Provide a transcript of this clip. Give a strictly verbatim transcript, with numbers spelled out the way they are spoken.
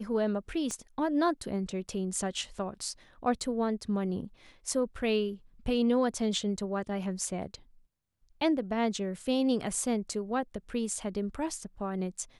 who am a priest ought not to entertain such thoughts or to want money. So pray, pay no attention to what I have said." And the badger, feigning assent to what the priest had impressed upon it,